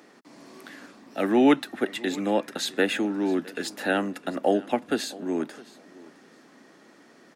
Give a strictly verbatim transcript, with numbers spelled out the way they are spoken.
A road which is not a special road is termed an all-purpose road.